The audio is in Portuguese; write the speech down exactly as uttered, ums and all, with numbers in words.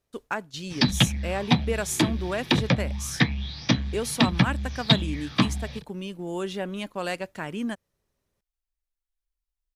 há dias. É a liberação do F G T S. Eu sou a Marta Cavalini. Quem está aqui comigo hoje é a minha colega Karina